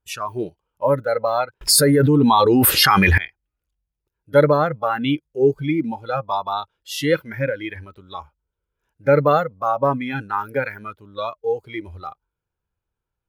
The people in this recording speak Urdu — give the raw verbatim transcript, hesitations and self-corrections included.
شاہوں اور دربار سید المعروف شامل ہیں۔ دربار بانی اوکھلی موہلہ بابا شیخ مہر علی رحمۃ اللہ، دربار بابا میاں نانگا رحمۃ اللہ اوکھلی موہلہ،